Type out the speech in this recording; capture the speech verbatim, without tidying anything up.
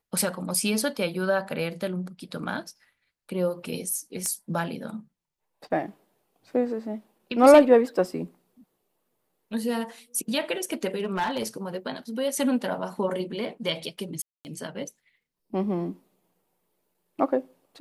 O sea, como si eso te ayuda a creértelo un poquito más, creo que es, es válido. Sí, sí, sí, sí. Y No pues la sí, había visto así. o sea, si ya crees que te va a ir mal, es como de, bueno, pues voy a hacer un trabajo horrible de aquí a que me saquen, ¿sabes? Ujú. Ok.